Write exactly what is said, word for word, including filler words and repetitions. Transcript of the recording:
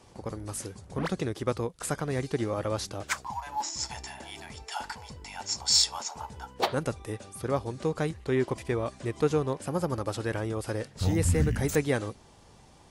試みます。この時の牙と草科のやり取りを表した。これも全て乾匠ってやつの仕業なんだ。なんだって、それは本当かいというコピペはネット上の様々な場所で乱用され、シーエスエム カイザギアの